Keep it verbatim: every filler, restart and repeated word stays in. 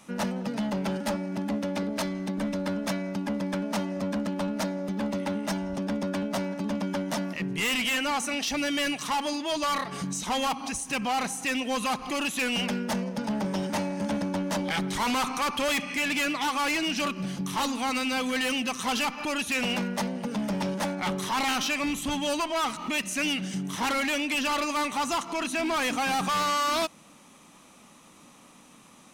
Берген асың шынымен қабыл болар, сауапты істі бар істен озат көрсең. Тамаққа тойып келген ағайын жұрт, қалғанына өлеңді қажап көрсең. Қарашығым су болып ағып кетсін, қар өлеңге жарылған қазақ көрсем айқай-ақай.